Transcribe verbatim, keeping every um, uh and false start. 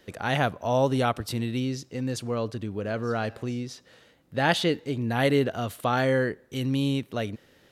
Like, I have all the opportunities in this world to do whatever I please. That shit ignited a fire in me. Like,